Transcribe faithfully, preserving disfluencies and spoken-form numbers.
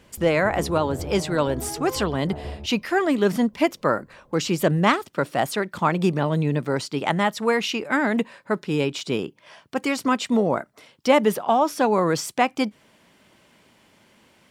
There, as well as Israel and Switzerland, she currently lives in Pittsburgh, where she's a math professor at Carnegie Mellon University, and that's where she earned her P H D. But there's much more. Deb is also a respected